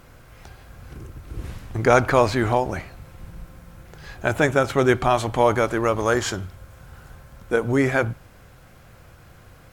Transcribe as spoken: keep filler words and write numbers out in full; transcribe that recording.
And God calls you holy. I think that's where the Apostle Paul got the revelation that we have